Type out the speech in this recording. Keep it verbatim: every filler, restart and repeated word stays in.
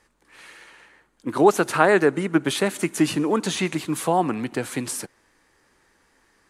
Ein großer Teil der Bibel beschäftigt sich in unterschiedlichen Formen mit der Finsternis.